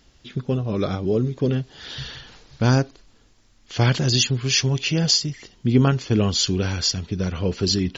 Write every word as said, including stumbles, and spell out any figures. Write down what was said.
میکنه، حالا احوال میکنه. بعد فرد ازش میپرسه شما کی هستید؟ میگه من فلان سوره هستم که در حافظه